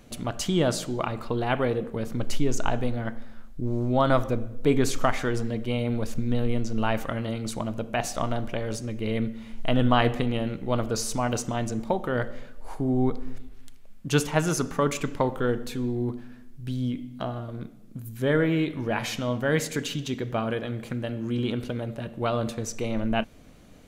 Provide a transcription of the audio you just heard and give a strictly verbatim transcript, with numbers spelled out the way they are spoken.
Matthias, who I collaborated with, Matthias Eibinger, one of the biggest crushers in the game with millions in live earnings, one of the best online players in the game, and in my opinion, one of the smartest minds in poker, who just has this approach to poker to be um, very rational, very strategic about it, and can then really implement that well into his game. And that